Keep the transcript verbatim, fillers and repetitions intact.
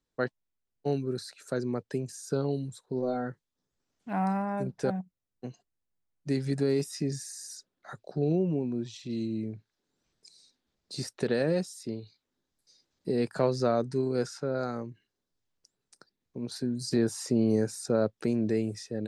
parte dos ombros, que faz uma tensão muscular. Ah, então, tá. Devido a esses acúmulos de de estresse, é causado essa, vamos dizer assim, essa pendência, né?